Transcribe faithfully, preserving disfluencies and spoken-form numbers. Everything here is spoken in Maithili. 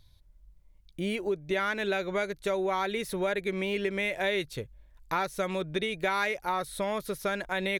ई उद्यान लगभग चौआलिस वर्ग मीलमे अछि आ समुद्री गाय आ सोंस सन अनेको प्रजातिक पक्षी आ जानवर सभक लेल घरक रूपमे सेहो काज करैत अछि।